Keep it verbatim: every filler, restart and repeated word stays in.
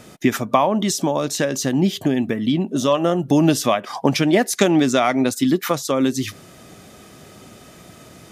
Wir verbauen die Small Cells ja nicht nur in Berlin, sondern bundesweit. Und schon jetzt können wir sagen, dass die Litfaßsäule sich